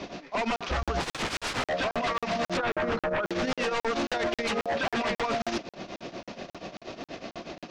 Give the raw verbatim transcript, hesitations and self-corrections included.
All my choppers, all my rifles stacking, my C E O stacking, all my bucks.